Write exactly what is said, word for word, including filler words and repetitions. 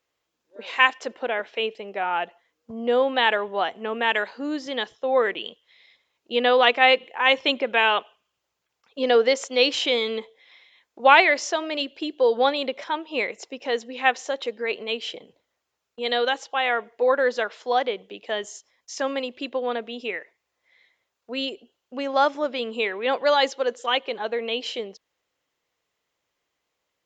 We have to put our faith in God no matter what, no matter who's in authority. You know, like I, I think about, you know, this nation. Why are so many people wanting to come here? It's because we have such a great nation. You know, that's why our borders are flooded, because so many people want to be here. We we love living here. We don't realize what it's like in other nations.